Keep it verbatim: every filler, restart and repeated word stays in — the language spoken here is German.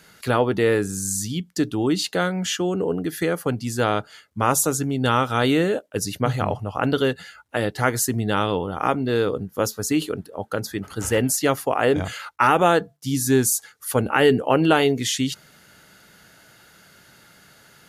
ich glaube, der siebte Durchgang schon ungefähr von dieser Masterseminarreihe. Also ich mache ja auch noch andere äh, Tagesseminare oder Abende und was weiß ich und auch ganz viel in Präsenz ja vor allem. Ja. Aber dieses von allen Online-Geschichten